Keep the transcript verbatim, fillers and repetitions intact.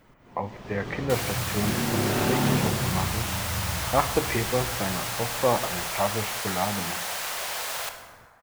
Auf der Kinderstation, um das Regenschirm zu machen, brachte Peter seiner Tochter eine Tafel Schokolade mit.